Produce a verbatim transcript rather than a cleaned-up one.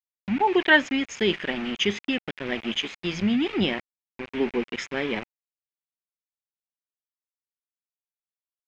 могут развиться и хронические патологические изменения в глубоких слоях.